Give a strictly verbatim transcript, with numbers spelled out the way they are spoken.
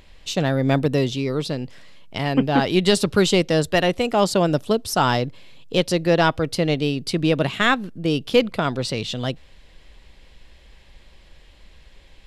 And I remember those years, and and uh, you just appreciate those. But I think also on the flip side, it's a good opportunity to be able to have the kid conversation, like